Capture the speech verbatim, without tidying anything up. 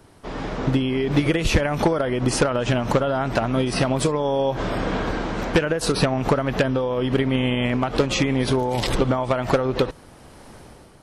di, di crescere ancora, che di strada ce n'è ancora tanta. Noi siamo solo, per adesso stiamo ancora mettendo i primi mattoncini su, dobbiamo fare ancora tutto.